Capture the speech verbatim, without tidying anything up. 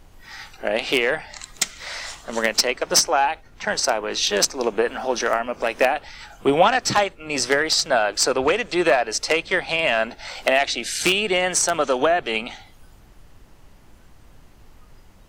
right here. And we're going to take up the slack, turn sideways just a little bit and hold your arm up like that. We want to tighten these very snug. So the way to do that is take your hand and actually feed in some of the webbing